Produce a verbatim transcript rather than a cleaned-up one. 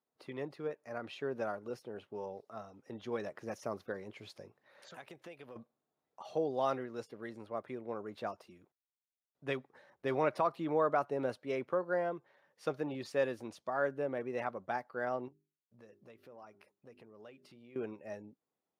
tune into it, and I'm sure that our listeners will um, enjoy that because that sounds very interesting. So I can think of a whole laundry list of reasons why people want to reach out to you. They they want to talk to you more about the M S B A program. Something you said has inspired them. Maybe they have a background that they feel like they can relate to you and, and